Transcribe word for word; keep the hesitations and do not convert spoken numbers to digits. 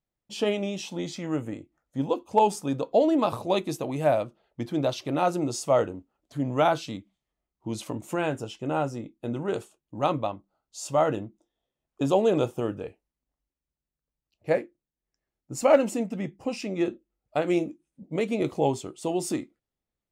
Sheni, Shlishi, Revi. If you look closely, the only machlokes that we have between the Ashkenazim and the Sfardim, between Rashi, who's from France, Ashkenazi, and the Rif, Rambam, Sfardim, is only on the third day. Okay? The Sfardim seem to be pushing it, I mean, making it closer. So we'll see.